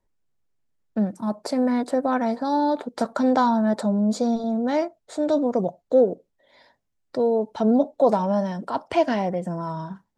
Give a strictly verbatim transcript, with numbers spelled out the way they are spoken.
응, 아침에 출발해서 도착한 다음에 점심을 순두부로 먹고 또 밥 먹고 나면은 카페 가야 되잖아.